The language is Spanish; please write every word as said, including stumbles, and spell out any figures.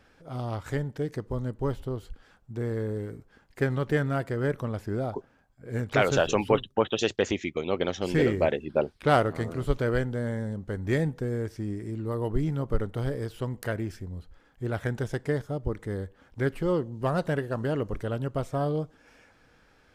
a gente que pone puestos de que no tienen nada que ver con la ciudad. Entonces, claro, o sea, son puestos específicos, ¿no? Que no son sí, de los bares y tal. Claro, que incluso te venden pendientes y, y luego vino, pero entonces son carísimos. Y la gente se queja porque, de hecho, van a tener que cambiarlo, porque el año pasado